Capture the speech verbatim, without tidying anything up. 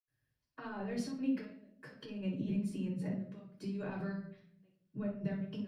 Uh, there's so many good cooking and eating scenes in the book. Do you ever, like, when they're making